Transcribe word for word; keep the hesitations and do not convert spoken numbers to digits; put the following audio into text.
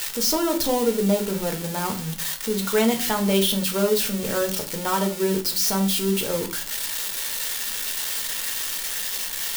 The soil told of the neighborhood of the mountain, whose granite foundations rose from the earth like the knotted roots of some huge oak.